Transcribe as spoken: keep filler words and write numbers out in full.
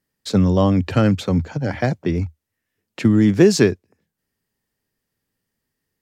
in a long time, so I'm kind of happy to revisit